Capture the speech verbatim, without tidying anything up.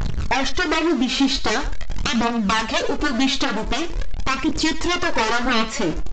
অষ্টবাহু বিশিষ্ট এবং বাঘের উপবিষ্ট রূপে তাকে চিত্রিত করা হয়েছে।